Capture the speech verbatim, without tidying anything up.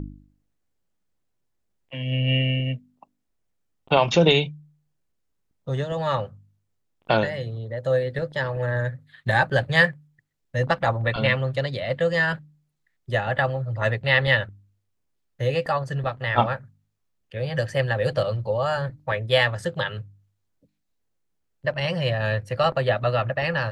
Ừm, thôi ông trước đi. Tôi trước đúng không? Ờ. Thế thì để tôi trước cho ông, à, đỡ áp lực nhá. Để bắt đầu bằng Việt Ờ. Nam luôn cho nó dễ trước nhá. Giờ ở trong thần thoại Việt Nam nha, thì cái con sinh vật nào Ờ. á kiểu như được xem là biểu tượng của hoàng gia và sức mạnh? Đáp án thì à, sẽ có bao giờ bao gồm đáp án là